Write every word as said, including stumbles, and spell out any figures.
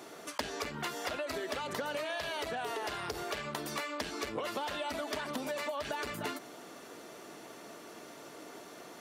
Olha esse canto quarenta. Vou variar no quarto, meu bordado.